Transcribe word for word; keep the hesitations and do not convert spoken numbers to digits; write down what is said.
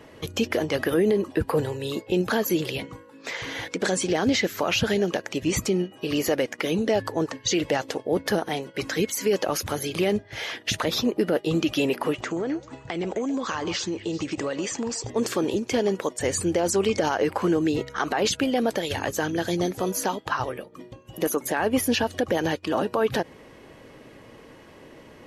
Kritik an der grünen Ökonomie in Brasilien. Die brasilianische Forscherin und Aktivistin Elisabeth Grimberg und Gilberto Otto, ein Betriebswirt aus Brasilien, sprechen über indigene Kulturen, einem unmoralischen Individualismus und von internen Prozessen der Solidarökonomie am Beispiel der Materialsammlerinnen von Sao Paulo. Der Sozialwissenschaftler Bernhard Leubold hat